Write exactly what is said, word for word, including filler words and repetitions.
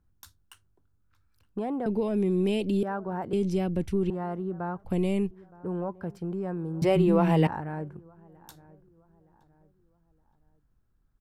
Nyande go'o min meɗi yago haɗeji Baturiya Riba konen ɗum wakkati ndiyam min jari wahala aradu.